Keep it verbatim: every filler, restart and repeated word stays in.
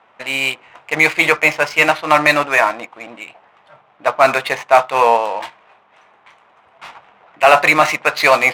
di, che mio figlio pensa a Siena sono almeno due anni, quindi da quando c'è stato, dalla prima situazione.